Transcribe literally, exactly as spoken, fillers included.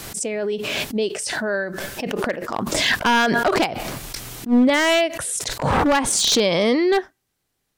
necessarily makes her hypocritical. Um, okay. Next question.